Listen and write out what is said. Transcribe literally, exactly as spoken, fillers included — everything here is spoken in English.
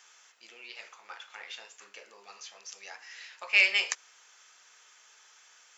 you don't really have much connections to get lobangs from. So yeah. Okay, next.